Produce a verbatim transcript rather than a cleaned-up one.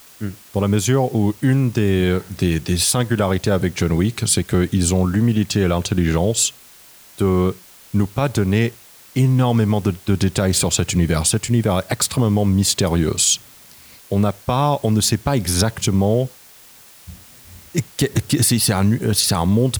Mm. Dans la mesure où une des, des, des singularités avec John Wick, c'est qu'ils ont l'humilité et l'intelligence de ne pas donner énormément de, de détails sur cet univers. Cet univers est extrêmement mystérieux. On n'a pas, on ne sait pas exactement... C'est un, c'est un monde